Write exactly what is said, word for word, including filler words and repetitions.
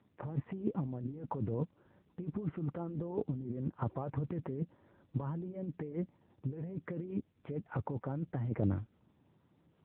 ᱯᱷᱟᱨᱥᱤ ᱟᱢᱟᱞᱤᱭᱟᱹ ᱠᱚᱫᱚ ᱴᱤᱯᱩ ᱥᱩᱞᱛᱟᱱ ᱫᱚ ᱩᱱᱤᱨᱮᱱ ᱟᱯᱟᱛ ᱦᱚᱛᱮᱛᱮ ᱵᱟᱦᱞᱤᱭᱮᱱ ᱛᱮ ᱞᱟᱹᱲᱦᱟᱹᱭ ᱠᱟᱹᱨᱤ ᱪᱮᱫ ᱟᱠᱚ ᱠᱟᱱ ᱛᱟᱦᱮᱸ ᱠᱟᱱᱟ।